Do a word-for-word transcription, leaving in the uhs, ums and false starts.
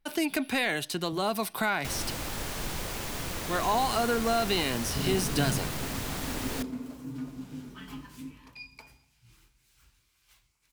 Nothing compares to the love of Christ. Where all other love ends, his doesn't.